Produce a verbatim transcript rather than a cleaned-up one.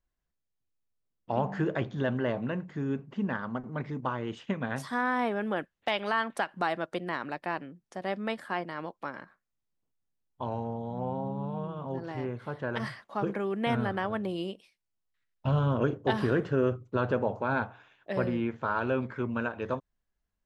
อ๋อคือไอ้แหลมแหลมนั่นคือที่หนามมันมันคือใบใช่ไหมใช่มันเหมือนแปลงร่างจากใบมาเป็นหนามละกันจะได้ไม่คายน้ำออกมาอ๋ออืมโอเคนั่นแหละอ่ะเข้าใจแล้วความเฮ้ยรู้แน่อ่านแล้วนะวันนี้อ่าเฮ้ยโออ่ะเคเฮ้ยเธอเราจะบอกว่าเอพอดีอฟ้าเริ่มครึ้มมาแล้วเดี๋ยวต้อง